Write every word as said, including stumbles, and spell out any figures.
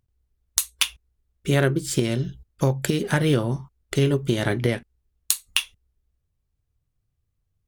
Pyerabicel pok ki aryo kelo pyeradek.